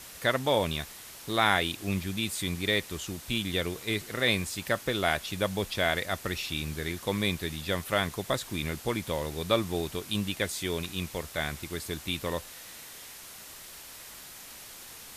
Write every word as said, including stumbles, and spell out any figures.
Carbonia, l'A I un giudizio indiretto su Pigliaru e Renzi, Cappellacci da bocciare a prescindere. Il commento è di Gianfranco Pasquino, il politologo, dal voto indicazioni importanti, questo è il titolo.